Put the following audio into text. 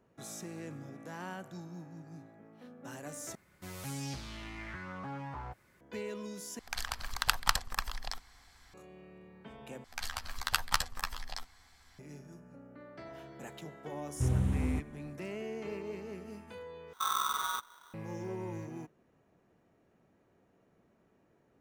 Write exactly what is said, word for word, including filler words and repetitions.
Ser moldado para ser pelo ser que é para que eu possa depender.